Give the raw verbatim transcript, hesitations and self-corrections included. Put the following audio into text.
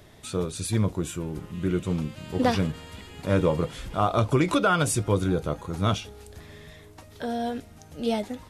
sa, sa svima koji su bili u tom okruženju? Da. E, dobro. A, a koliko dana se pozdravlja tako, znaš? Um, jedan.